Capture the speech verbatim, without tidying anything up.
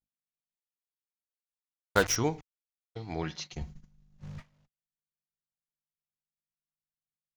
Хочу мультики.